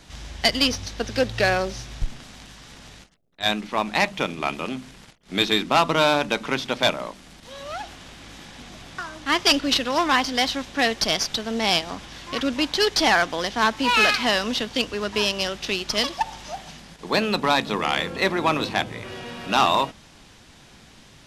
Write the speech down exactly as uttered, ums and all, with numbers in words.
At least for the good girls. And from Acton, London, Missus Barbara de Cristofero. I think we should all write a letter of protest to the Mail. It would be too terrible if our people at home should think we were being ill-treated. When the brides arrived, everyone was happy. Now,